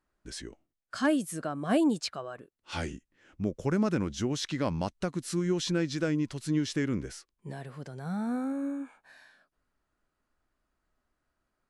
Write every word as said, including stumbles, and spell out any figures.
ですよ。海図が毎日変わる。はい。もうこれまでの常識が全く通用しない時代に突入しているんです。なるほどな。